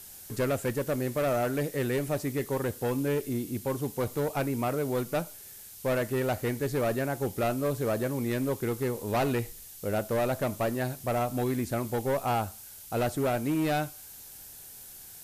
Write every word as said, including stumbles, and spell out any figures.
Ya la fecha también para darles el énfasis que corresponde y, y por supuesto animar de vuelta para que la gente se vayan acoplando, se vayan uniendo. Creo que vale, ¿verdad?, todas las campañas para movilizar un poco a, a la ciudadanía,